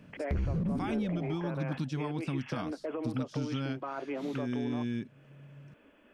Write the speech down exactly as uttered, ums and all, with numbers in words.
Fajnie by było, gdyby to działało cały czas. To znaczy, że yy,